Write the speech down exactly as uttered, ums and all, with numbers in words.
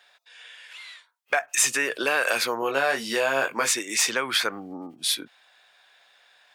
Bah, c'était là, à ce moment-là, il y a moi, c'est c'est là où ça me se